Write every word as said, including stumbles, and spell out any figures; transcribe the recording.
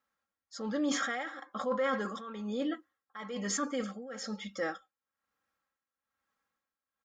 Son demi-frère, Robert de Grandmesnil, abbé de Saint-Évroult, est son tuteur.